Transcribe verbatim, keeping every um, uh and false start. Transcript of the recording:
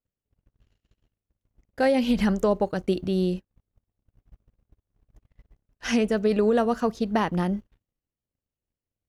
ก็ยังเห็นทำตัวปกติดีใครจะไปรู้แล้วว่าเขาคิดแบบนั้น